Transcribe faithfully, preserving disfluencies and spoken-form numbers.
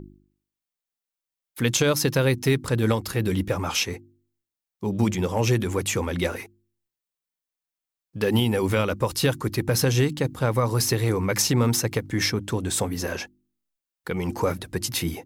Fletcher s'est arrêté près de l'entrée de l'hypermarché, au bout d'une rangée de voitures mal garées. Danny n'a ouvert la portière côté passager qu'après avoir resserré au maximum sa capuche autour de son visage, comme une coiffe de petite fille.